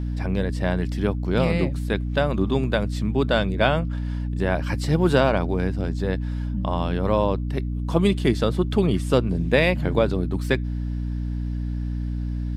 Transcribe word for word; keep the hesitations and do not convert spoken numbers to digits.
작년에 제안을 드렸고요. 예. 녹색당, 노동당, 진보당이랑 이제 같이 해보자라고 해서 이제 어, 여러 테, 커뮤니케이션 소통이 있었는데 결과적으로 녹색